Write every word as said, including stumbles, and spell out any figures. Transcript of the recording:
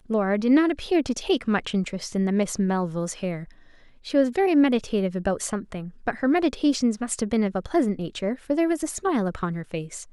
Laura did not appear to take much interest in the Miss Melvilles here. She was very meditative about something, but her meditations must have been of a pleasant nature, for there was a smile upon her face.